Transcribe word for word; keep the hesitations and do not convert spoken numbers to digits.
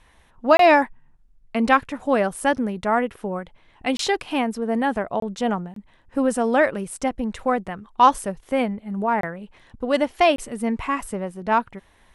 Where?" And Doctor Hoyle suddenly darted forward and shook hands with another old gentleman, who was alertly stepping toward them, also thin and wiry, but with a face as impassive as the doctor.